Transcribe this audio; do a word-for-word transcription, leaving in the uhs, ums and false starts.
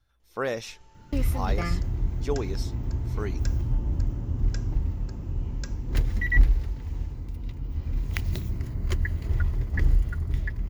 Fresh, pious, joyous, free.